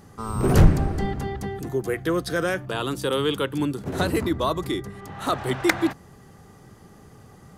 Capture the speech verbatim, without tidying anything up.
ఇంకో పెట్టవచ్చు కదా, బ్యాలెన్స్ ఇరవై వేలు కట్టు ముందు. అరే నీ బాబుకి ఆ పెట్టి